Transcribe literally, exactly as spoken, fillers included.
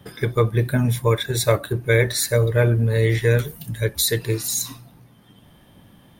Republican forces occupied several major Dutch cities.